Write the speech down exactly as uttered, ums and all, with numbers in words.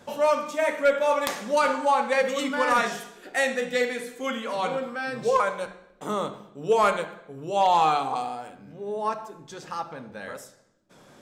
From Czech Republic, one one. They have equalized. And the game is fully on. One. One. One. What just happened there? Press.